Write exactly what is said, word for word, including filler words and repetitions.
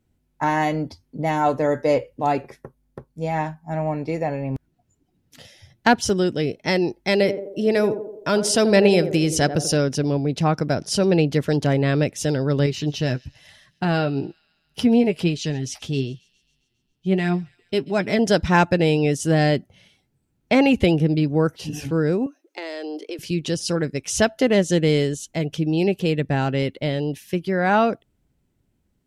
And now they're a bit like, yeah, I don't want to do that anymore. Absolutely. And, and it, you know, on so many of these episodes, and when we talk about so many different dynamics in a relationship, um, communication is key. You know, it, what ends up happening is that anything can be worked mm-hmm. through. And if you just sort of accept it as it is and communicate about it and figure out